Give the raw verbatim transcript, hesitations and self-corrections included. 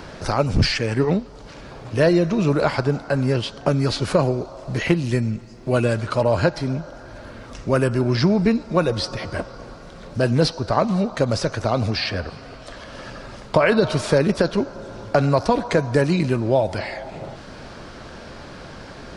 عنه الشارع لا يجوز لأحد أن يصفه بحل ولا بكراهة ولا بوجوب ولا باستحباب، بل نسكت عنه كما سكت عنه الشارع. قاعدة الثالثة أن ترك الدليل الواضح